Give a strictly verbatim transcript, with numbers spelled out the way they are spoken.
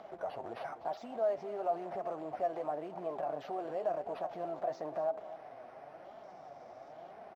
El caso Blesa. Así lo ha decidido la Audiencia Provincial de Madrid mientras resuelve la recusación presentada